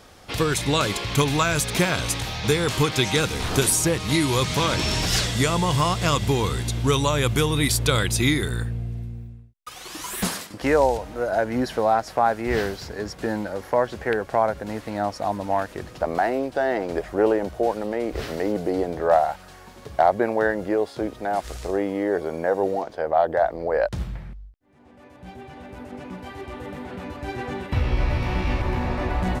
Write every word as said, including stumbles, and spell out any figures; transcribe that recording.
First light to last cast, they're put together to set you apart. Yamaha Outboards. Reliability starts here. Gill that I've used for the last five years has been a far superior product than anything else on the market. The main thing that's really important to me is me being dry. I've been wearing Gill suits now for three years and never once have I gotten wet.